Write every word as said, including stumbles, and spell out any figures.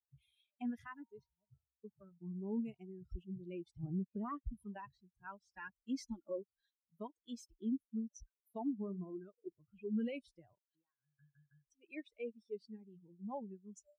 En we gaan het dus hebben over hormonen en een gezonde leefstijl. En de vraag die vandaag centraal staat is dan ook, wat is de invloed van hormonen op een gezonde leefstijl? Ja, laten we eerst eventjes naar die hormonen, want